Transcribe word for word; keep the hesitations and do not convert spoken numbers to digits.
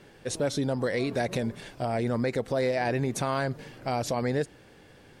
especially number eight that can, uh, you know, make a play at any time. Uh, so, I mean, it's